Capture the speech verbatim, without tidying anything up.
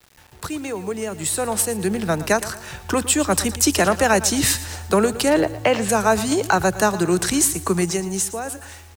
Primée aux Molières du Seul en scène deux mille vingt-quatre, clôture un triptyque à l'impératif dans lequel Elsa Ravi, avatar de l'autrice et comédienne niçoise,